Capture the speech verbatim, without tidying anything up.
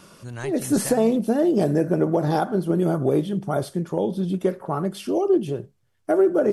The it's the same thing. And they're going to, what happens when you have wage and price controls is you get chronic shortages. Everybody